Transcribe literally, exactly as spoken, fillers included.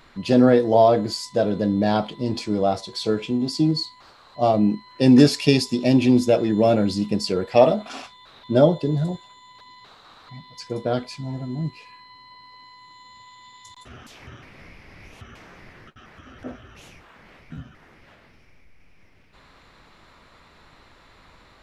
generate logs that are then mapped into Elasticsearch indices. Um, in this case, the engines that we run are Zeek and Suricata. No, it didn't help. Let's go back to my other mic.